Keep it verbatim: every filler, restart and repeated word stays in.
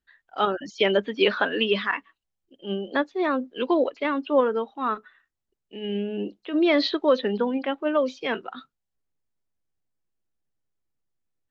嗯，显得自己很厉害。嗯，那这样如果我这样做了的话，嗯，就面试过程中应该会露馅吧？